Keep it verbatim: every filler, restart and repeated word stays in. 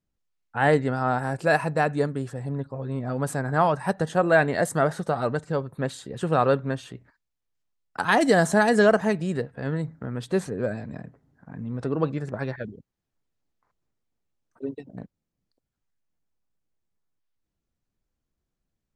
عادي، ما هتلاقي حد قاعد جنبي يفهمني قوانين، او مثلا هنقعد حتى ان شاء الله يعني اسمع بس صوت العربيات كده وبتمشي، اشوف العربيات بتمشي. عادي، انا أصل انا عايز اجرب حاجه جديده فاهمني، ما- مش تفرق بقى يعني عادي. يعني ما تجربه جديده تبقى حاجه حلوه. يعني.